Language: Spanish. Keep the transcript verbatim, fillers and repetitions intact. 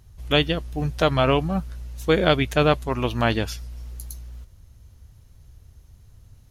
Playa Punta Maroma fue habitada por los mayas.